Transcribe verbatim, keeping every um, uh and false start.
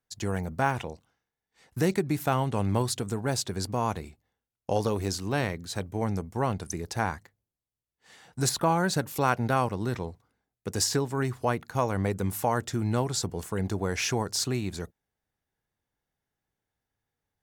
during a battle. They could be found on most of the rest of his body, although his legs had borne the brunt of the attack. The scars had flattened out a little, but the silvery white color made them far too noticeable for him to wear short sleeves or